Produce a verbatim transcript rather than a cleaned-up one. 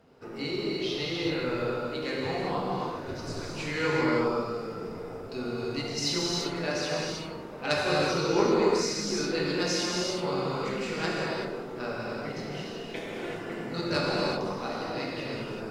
Et j'ai euh, également une petite structure euh, d'édition, de, de création, à la fois de jeux de rôle, mais aussi euh, d'animation euh, culturelle euh, ludique, notamment